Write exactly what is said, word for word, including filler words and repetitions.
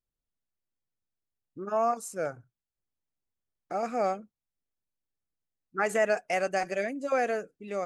Nossa, aham. Mas era, era da grande ou era filhote?